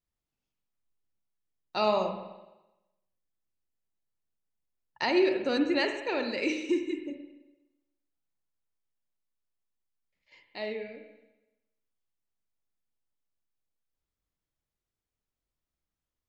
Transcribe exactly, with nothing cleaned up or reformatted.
اه. ايوه، طب انت ناسيه ولا ايه؟ ايوه.